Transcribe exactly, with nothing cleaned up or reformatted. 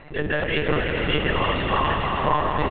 in der